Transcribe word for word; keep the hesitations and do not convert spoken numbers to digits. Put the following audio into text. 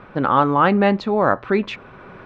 an online mentor, a preacher,